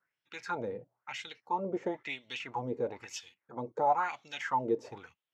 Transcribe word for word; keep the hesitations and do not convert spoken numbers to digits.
পেছনে আসলে কোন বিষয়টি বেশি ভূমিকা রেখেছে এবং কারা আপনার সঙ্গে ছিল?